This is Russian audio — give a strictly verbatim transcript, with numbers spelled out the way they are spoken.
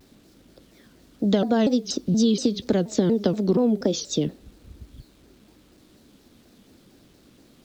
Добавить десять процентов громкости.